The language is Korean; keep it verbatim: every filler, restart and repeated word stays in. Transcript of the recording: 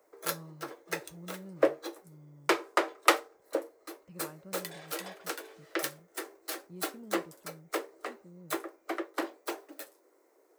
어, 저는 음, 되게 말도 안 된다고 생각할 수도 있고 이해지문도 좀 하고